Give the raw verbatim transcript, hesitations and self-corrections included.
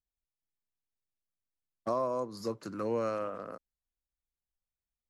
اه اه بالظبط اللي هو